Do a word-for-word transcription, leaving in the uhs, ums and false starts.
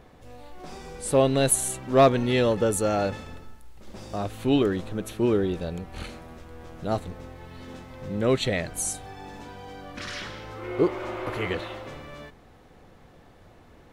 So unless Robin Neal does a, a foolery, commits foolery, then nothing. No chance. Oop, okay, good.